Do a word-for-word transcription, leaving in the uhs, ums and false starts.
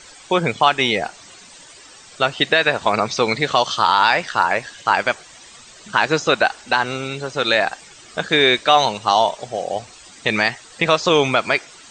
พูดถึงข้อดีอ่ะเราคิดได้แต่ของซัมซุงที่เขาขายขายขายแบบขายสุดๆอ่ะดันสุดๆเลยอ่ะก็คือกล้องของเขาโอ้โหเห็นไหมที่เขาซูมแบบไม่